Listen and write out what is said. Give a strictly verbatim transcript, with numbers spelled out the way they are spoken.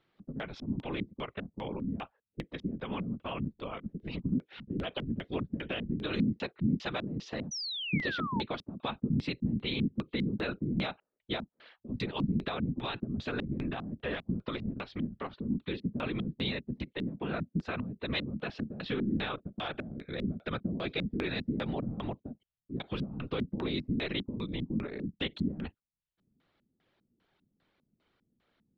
käydä poliisikorkeakoulun ja sitten siitä monet valmittua lätävuodelta oli missä välissä ja jos rikos tapahtui, niin sitten tiiputeltiin ja ja osin osin on vaan tämmöistä legendaa, että ja tuli rasmi prosta, mutta kyllä sitten oli niin, että sitten joku sanoi, että meillä on tässä tämä syyllinen ottaa, että ei välttämättä oikein syyllinen sitä murhaa, mutta joku se antoi poliisille rikon niin tekijänä.